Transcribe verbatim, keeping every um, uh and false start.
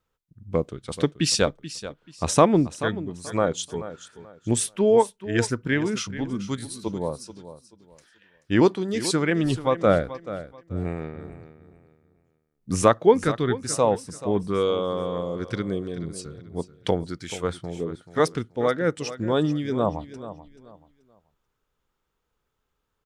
батывать, а сто пятьдесят. А сам он, а сам он знает, что, знает, что ну сто, сто если превыше, если будет, будет сто двадцать. И вот у них и все вот время не хватает. Не хватает. М-м-м. Закон, который Закон, писался который под э, ветряные мельницы, мельницы, вот в том две тысячи восьмом году, как раз предполагает то, что ну, они не виноваты.